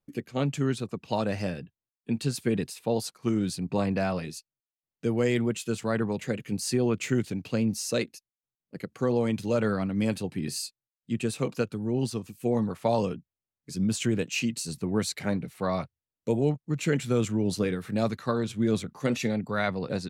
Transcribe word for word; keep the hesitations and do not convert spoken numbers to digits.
the contours of the plot ahead, anticipate its false clues and blind alleys, the way in which this writer will try to conceal a truth in plain sight, like a purloined letter on a mantelpiece. You just hope that the rules of the form are followed, because a mystery that cheats is the worst kind of fraud. But we'll return to those rules later. For now, the car's wheels are crunching on gravel as it